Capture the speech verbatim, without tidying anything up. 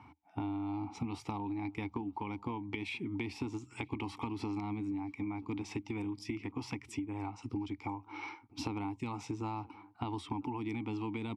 uh, jsem dostal nějaký jako úkol, jako běž, běž se jako do skladu seznámit s nějakým jako deseti vedoucích jako sekcí, tehdy se tomu říkal. Se vrátil asi za osm a půl hodiny bez oběda,